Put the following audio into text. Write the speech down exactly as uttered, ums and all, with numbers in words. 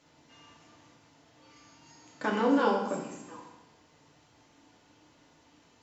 канал наука